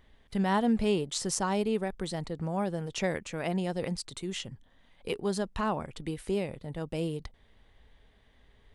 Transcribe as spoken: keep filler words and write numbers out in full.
To Madame Page, society represented more than the church or any other institution. It was a power to be feared and obeyed.